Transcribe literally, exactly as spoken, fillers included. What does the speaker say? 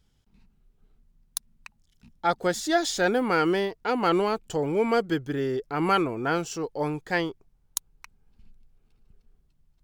Akwasi ahyɛ ne maame ama no atɔ nwoma bebree ama no nanso ɔnkan.